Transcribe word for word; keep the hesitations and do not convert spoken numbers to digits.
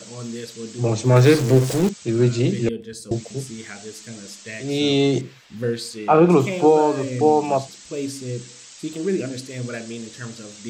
on this. We'll do bon, je mangeais beaucoup, il veut dire just so beaucoup. We can see how this kind of stacks Et versus avec le porc, le porc m'a place it, so you can really understand what I mean in terms of